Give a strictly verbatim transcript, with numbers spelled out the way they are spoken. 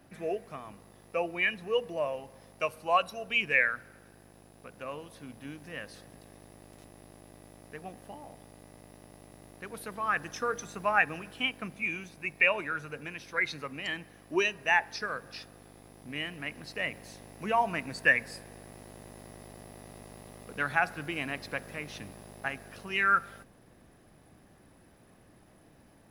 won't come. The winds will blow. The floods will be there. But those who do this, they won't fall. They will survive. The church will survive. And we can't confuse the failures of the administrations of men with that church. Men make mistakes. We all make mistakes. But there has to be an expectation, a clear